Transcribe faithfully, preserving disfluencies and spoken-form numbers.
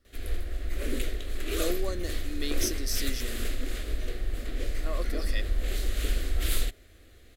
no one makes a decision. Oh, okay, okay.